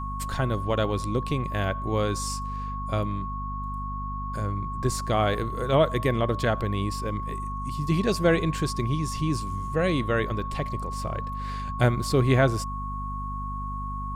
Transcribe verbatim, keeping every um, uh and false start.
kind of what I was looking at was um, um, this guy, a lot, again, a lot of Japanese. Um, he, he does very interesting. He's he's very, very on the technical side. Um, so he has a